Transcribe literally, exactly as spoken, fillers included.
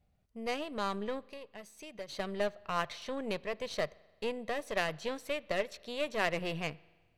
नए मामलों के अस्सी दशमलव आठ शून्य प्रतिशत इन दस राज्यों से दर्ज किए जा रहे हैं।